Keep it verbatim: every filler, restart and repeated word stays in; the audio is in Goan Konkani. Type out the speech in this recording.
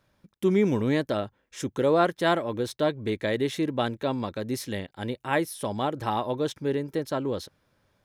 तुमी म्हणूं येता, शुक्रवार चार ऑगस्टाक बेकायदेशीर बांदकाम म्हाका दिसलें आनी आयज सोमार धा ऑगस्ट मेरेन तें चालू आसा.